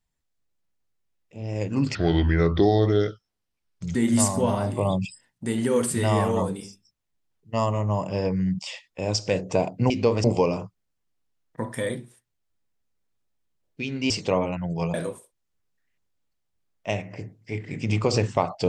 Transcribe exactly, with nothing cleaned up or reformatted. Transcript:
Eh, l'ultimo dominatore. Degli No, no, squali, ancora no. degli orsi, dei No, no, leoni. no, no, no. ehm, eh, aspetta, nu- dove nuvola? Ok. Quindi si trova la nuvola. Cielo. Eh, che- che- che- di cosa è fatto?